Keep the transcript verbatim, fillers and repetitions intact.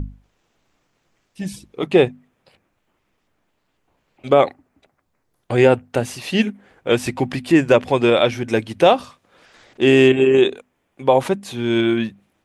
Six. Ok. Bah, regarde, t'as six fils. Euh, c'est compliqué d'apprendre à jouer de la guitare. Et bah en fait, euh,